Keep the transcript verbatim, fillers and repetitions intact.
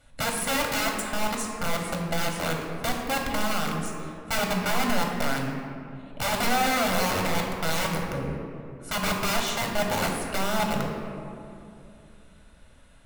The second transport from measured fifty pounds for the bonnet one, and all around privately, so the passion of the scattered.